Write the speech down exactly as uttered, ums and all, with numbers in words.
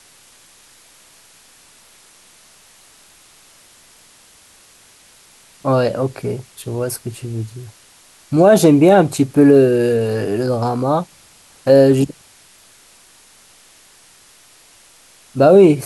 Ouais, ok, je vois ce que tu veux dire. Moi, j'aime bien un petit peu le, le drama. Euh, je- Bah oui,